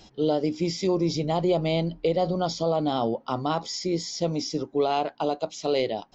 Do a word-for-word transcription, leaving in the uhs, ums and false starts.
L'edifici originàriament era d'una sola nau, amb absis semicircular a la capçalera.